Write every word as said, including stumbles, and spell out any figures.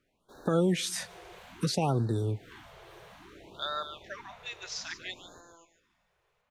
First, the sound deal. Um, probably the second.